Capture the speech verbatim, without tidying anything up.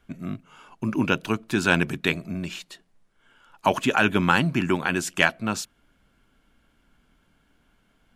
und unterdrückte seine Bedenken nicht. Auch die Allgemeinbildung eines Gärtners